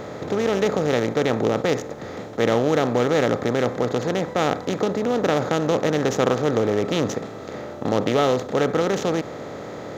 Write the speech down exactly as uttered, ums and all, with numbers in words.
Estuvieron lejos de la victoria en Budapest, pero auguran volver a los primeros puestos en Spa y continúan trabajando en el desarrollo del doble de quince, motivados por el progreso